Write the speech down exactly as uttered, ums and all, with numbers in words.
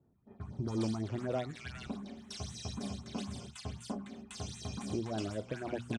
volumen general. Y bueno, ya tenemos un